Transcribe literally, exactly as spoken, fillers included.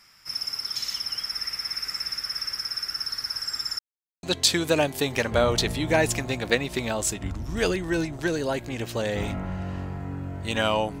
The two that I'm thinking about. If you guys can think of anything else that you'd really, really, really like me to play, you know,